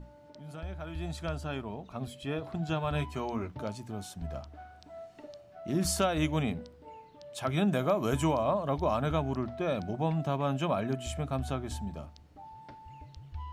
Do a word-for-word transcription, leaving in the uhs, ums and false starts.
윤상의 가려진 시간 사이로 강수지의 혼자만의 겨울까지 들었습니다. 일사이구 님, 자기는 내가 왜 좋아? 라고 아내가 물을 때 모범 답안 좀 알려주시면 감사하겠습니다.